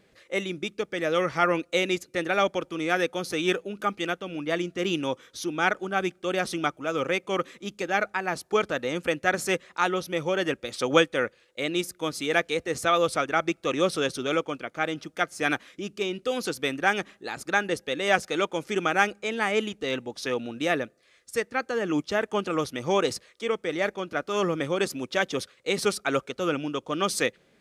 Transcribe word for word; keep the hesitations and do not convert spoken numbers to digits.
El invicto peleador Aaron Ennis tendrá la oportunidad de conseguir un campeonato mundial interino, sumar una victoria a su inmaculado récord y quedar a las puertas de enfrentarse a los mejores del peso welter. Ennis considera que este sábado saldrá victorioso de su duelo contra Karen Chukhadzhian y que entonces vendrán las grandes peleas que lo confirmarán en la élite del boxeo mundial. Se trata de luchar contra los mejores. Quiero pelear contra todos los mejores muchachos, esos a los que todo el mundo conoce.